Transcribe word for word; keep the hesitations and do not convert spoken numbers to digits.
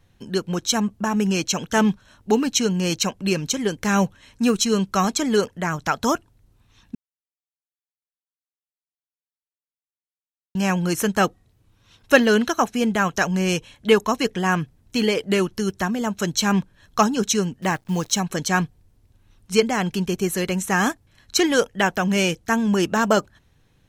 được một trăm ba mươi nghề trọng tâm, bốn mươi trường nghề trọng điểm chất lượng cao, nhiều trường có chất lượng đào tạo tốt. Nghèo người dân tộc. Phần lớn các học viên đào tạo nghề đều có việc làm, tỷ lệ đều từ tám mươi lăm phần trăm, có nhiều trường đạt một trăm phần trăm. Diễn đàn Kinh tế Thế giới đánh giá, chất lượng đào tạo nghề tăng mười ba bậc,